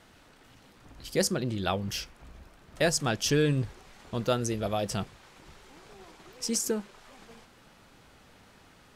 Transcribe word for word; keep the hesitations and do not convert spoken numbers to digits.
Ich gehe erstmal in die Lounge. Erstmal chillen und dann sehen wir weiter. Siehst du?